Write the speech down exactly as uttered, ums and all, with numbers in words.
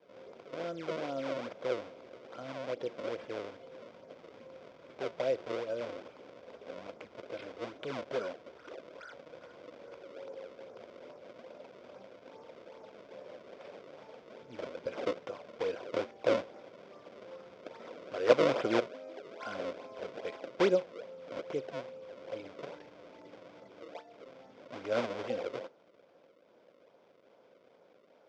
Andamento, ándate precio, te parece, a ver, que te resulta un poco. Vale, perfecto, perfecto. Vale, ya podemos subir al perfecto, pero aquí, aquí hay un poco. Y ya no me siento, ¿no?